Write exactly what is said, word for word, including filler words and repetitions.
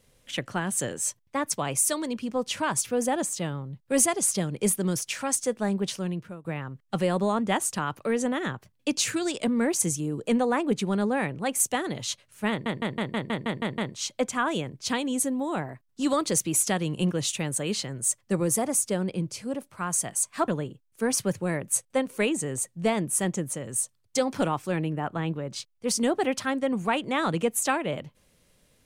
classes. That's why so many people trust Rosetta Stone. Rosetta Stone is the most trusted language learning program, available on desktop or as an app. It truly immerses you in the language you want to learn, like Spanish, French, Italian, Chinese, and more. You won't just be studying English translations. The Rosetta Stone intuitive process helps you, first with words, then phrases, then sentences. Don't put off learning that language. There's no better time than right now to get started.